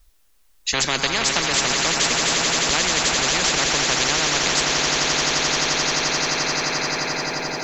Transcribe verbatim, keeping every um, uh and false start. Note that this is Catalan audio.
Si els materials també són tòxics, l'àrea d'explosió serà contaminada amb aquests.